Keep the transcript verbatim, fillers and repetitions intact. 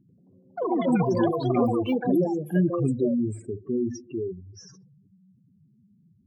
and continue for grace games.